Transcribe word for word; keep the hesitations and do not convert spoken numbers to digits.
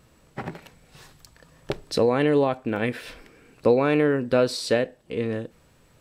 It's a liner lock knife. The liner does set in it